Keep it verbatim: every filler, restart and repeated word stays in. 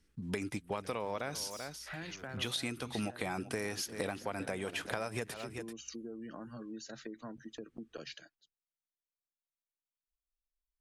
veinticuatro horas, yo siento como que antes eran cuarenta y ocho. Cada día